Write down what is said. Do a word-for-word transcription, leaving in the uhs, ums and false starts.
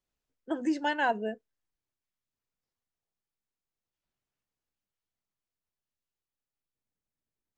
Não me diz mais nada.